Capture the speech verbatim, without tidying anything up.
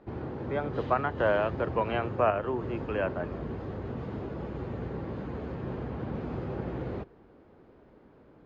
Yang depan ada gerbong yang baru sih kelihatannya.